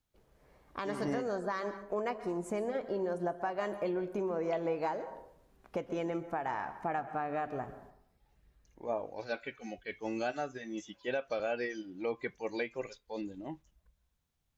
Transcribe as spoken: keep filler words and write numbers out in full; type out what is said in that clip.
A nosotros nos dan una quincena y nos la pagan el último día legal que tienen para, para pagarla. Wow, o sea que como que con ganas de ni siquiera pagar el, lo que por ley corresponde, ¿no?